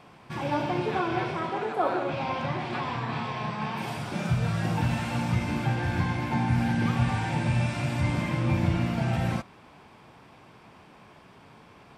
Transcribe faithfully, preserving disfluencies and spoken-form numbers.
哎呦，但是我们啥都走不了了。